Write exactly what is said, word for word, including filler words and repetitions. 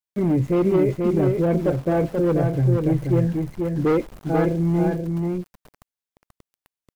miniserie es la cuarta parte de la franquicia de Arne